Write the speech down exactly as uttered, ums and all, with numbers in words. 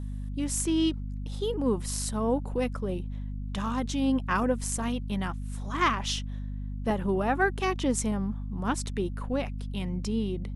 You see, he moved so quickly, dodging out of sight in a flash, that whoever catches him must be quick indeed.